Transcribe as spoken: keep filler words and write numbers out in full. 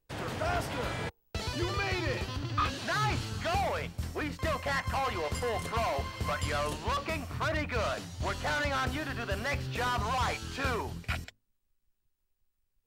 Faster! You made it! Nice going! We still can't call you a full pro, but you're looking pretty good. We're counting on you to do the next job right, too.